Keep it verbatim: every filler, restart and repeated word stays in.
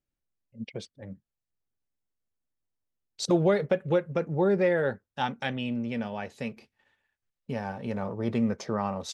Interesting. So where, but what, but were there, um, I mean, you know, I think, yeah, you know, reading the Toronto